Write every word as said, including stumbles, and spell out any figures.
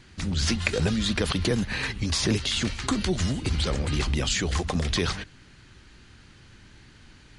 Musique, la musique africaine, une sélection que pour vous, et nous allons lire bien sûr vos commentaires